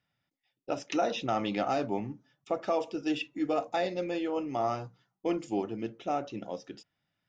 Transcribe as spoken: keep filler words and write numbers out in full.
Das gleichnamige Album verkaufte sich über eine Million Mal und wurde mit Platin ausgezeichnet.